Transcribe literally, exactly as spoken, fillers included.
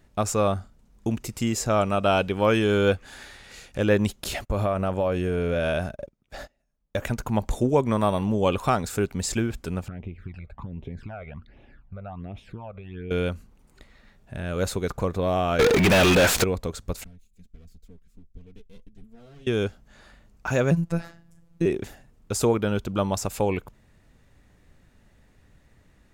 alltså Umtitis hörna där, det var ju, eller nick på hörna var ju, eh, jag kan inte komma på någon annan målchans förutom i slutet när Frankrike fick lite kontringslägen. Men annars var det ju, eh, och jag såg att Courtois gnällde efteråt också på att Frankrike spelade så tråkig fotboll. Och det, det var ju, jag vet inte, det, jag såg den ute bland massa folk